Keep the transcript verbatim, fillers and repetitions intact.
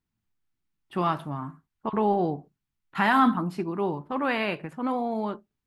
좋아, 좋아. 서로 다양한 방식으로 서로의 그 선호